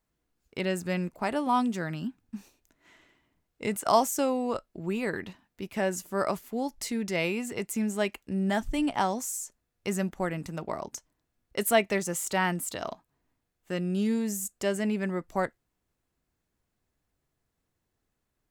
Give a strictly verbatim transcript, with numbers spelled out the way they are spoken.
It has been quite a long journey. It's also weird because for a full two days, it seems like nothing else is important in the world. It's like there's a standstill. The news doesn't even report.